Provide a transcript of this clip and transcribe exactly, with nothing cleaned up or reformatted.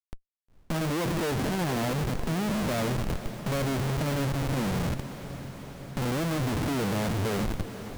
And what they have in Christ that is unexplained. And we need to see about this.